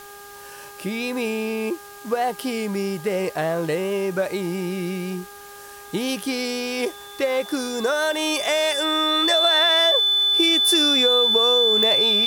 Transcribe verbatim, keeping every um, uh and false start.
君は君であればいい。生きてくのに遠慮は必要ない。